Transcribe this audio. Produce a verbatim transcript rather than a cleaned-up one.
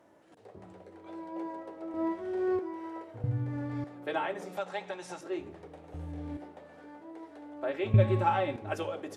Wenn der eine sie verdrängt, dann ist das Regen. Bei Regen, da geht er ein. Also,